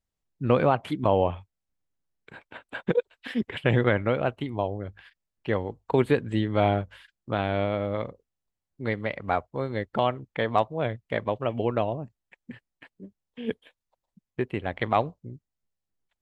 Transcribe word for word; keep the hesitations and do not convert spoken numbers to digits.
Nỗi oan thị bầu à? Cái này không phải nỗi oan thị bầu mà kiểu câu chuyện gì mà mà người mẹ bảo với người con cái bóng rồi cái bóng là bố nó rồi. Thế thì là cái bóng.